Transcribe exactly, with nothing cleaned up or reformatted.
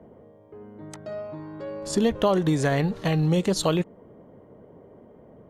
Select all design and make a solid